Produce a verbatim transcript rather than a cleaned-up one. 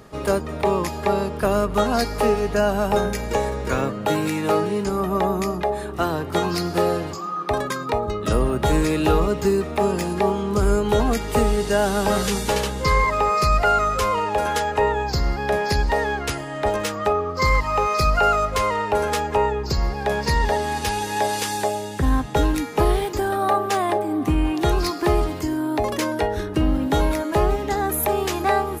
तत्पोप का बात दा कापिरोनो आगुंद लोद लोद पनुम मोत दा